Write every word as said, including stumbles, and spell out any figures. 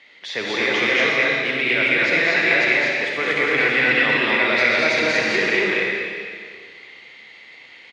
Seguridad Social y Migraciones Sanitarias, después de que finalmente no obligadas a clases en septiembre.